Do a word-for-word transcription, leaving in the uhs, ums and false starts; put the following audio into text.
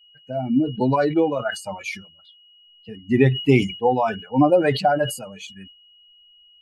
Tamam mı? Dolaylı olarak savaşıyorlar. Yani direkt değil, dolaylı. Ona da vekalet savaşı dedi.